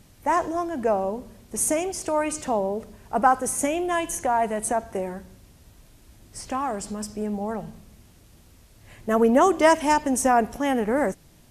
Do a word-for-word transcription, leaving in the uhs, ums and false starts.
That long ago, the same stories told about the same night sky that's up there. Stars must be immortal. Now we know death happens on planet Earth,